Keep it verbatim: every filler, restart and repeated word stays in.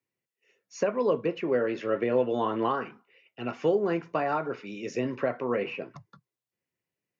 Several obituaries are available online, and a full-length biography is in preparation.